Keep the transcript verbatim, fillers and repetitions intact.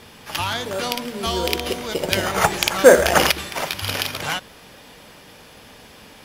I don't know if there is